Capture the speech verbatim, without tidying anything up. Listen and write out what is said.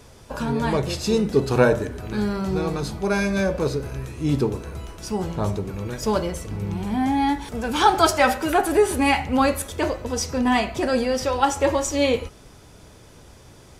考えて、まあ、きちんと捉えてるよね、うん、だからまあそこら辺がやっぱいいところだよ、そうです、監督のね。そうですよね、うん、ファンとしては複雑ですね。燃え尽きてほしくないけど優勝はしてほしい。